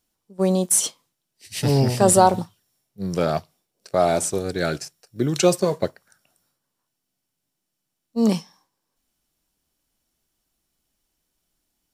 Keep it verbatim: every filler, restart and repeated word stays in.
войници. Казарма. Да, това са реалитета. Би ли участвала пак? Не.